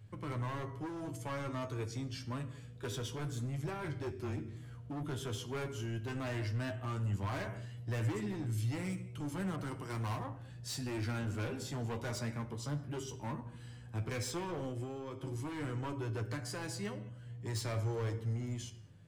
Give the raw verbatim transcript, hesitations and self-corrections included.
entrepreneurs pour faire l'entretien du chemin, que ce soit du nivelage d'été ou que ce soit du déneigement en hiver. La ville vient trouver un entrepreneur, si les gens le veulent, si on vote à cinquante pour cent plus un. Après ça, on va trouver un mode de taxation et ça va être mis